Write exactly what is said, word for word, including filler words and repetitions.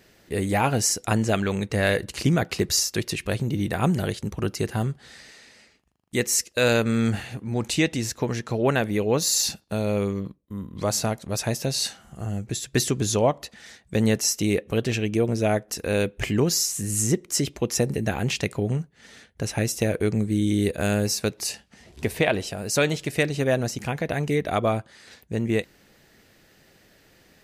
äh, Jahresansammlung der Klimaclips durchzusprechen, die die Abendnachrichten produziert haben. Jetzt ähm, mutiert dieses komische Coronavirus. Äh, was sagt, was heißt das? Äh, bist du, bist du besorgt, wenn jetzt die britische Regierung sagt, äh, plus siebzig Prozent in der Ansteckung? Das heißt ja irgendwie, äh, es wird gefährlicher. Es soll nicht gefährlicher werden, was die Krankheit angeht, aber wenn wir